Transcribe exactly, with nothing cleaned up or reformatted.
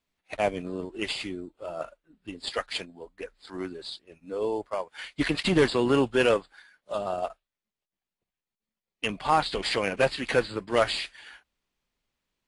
having a little issue, uh, the instruction will get through this in no problem. You can see there's a little bit of uh, impasto showing up. That's because the brush